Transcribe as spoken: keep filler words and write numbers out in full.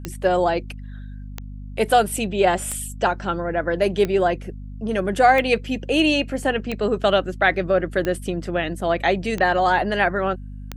the like, it's on C B S dot com or whatever. They give you like, you know, majority of people, eighty-eight percent of people who filled out this bracket voted for this team to win. So like I do that a lot. And then everyone